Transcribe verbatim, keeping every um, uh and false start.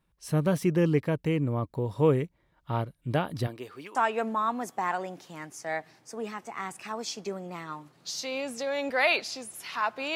ᱥᱟᱫᱟᱥᱤᱫᱟᱹ ᱞᱮᱠᱟᱛᱮ ᱱᱚᱣᱟ ᱠᱚ ᱦᱚᱭ ᱟᱨ ᱫᱟᱜ ᱡᱟᱸᱜᱮ ᱦᱩᱭᱩᱜ ᱼᱟ᱾ Your mom was battling cancer, so we have to ask, how is she doing now? She's doing great. She's happy